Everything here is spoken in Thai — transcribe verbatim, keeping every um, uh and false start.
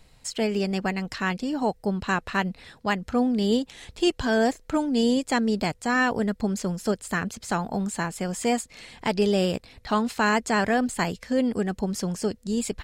ออสเตรเลียในวันอังคารที่หกกุมภาพันธ์วันพรุ่งนี้ที่เพิร์ธพรุ่งนี้จะมีแดดจ้าอุณหภูมิสูงสุดสามสิบสององศาเซลเซียสแอดิเลดท้องฟ้าจะเริ่มใสขึ้นอุณหภูมิสูงสุดยี่สิบ